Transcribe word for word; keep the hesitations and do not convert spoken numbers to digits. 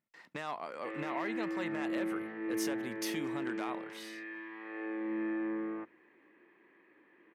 Now, uh, now, are you going to play Matt Every at seven thousand two hundred dollars?